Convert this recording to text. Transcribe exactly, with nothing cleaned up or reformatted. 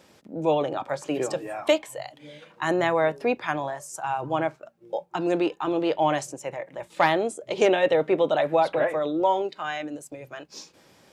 rolling up our sleeves Feel, to yeah. fix it. And there were three panelists. Uh, one of I'm gonna be I'm gonna be honest and say they're they're friends. You know, there are people that I've worked with for a long time in this movement.